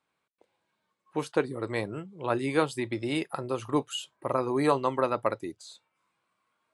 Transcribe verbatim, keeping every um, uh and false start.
Posteriorment, la lliga es dividí en dos grups per reduir el nombre de partits.